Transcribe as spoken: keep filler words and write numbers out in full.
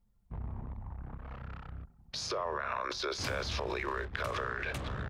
Sauron successfully recovered.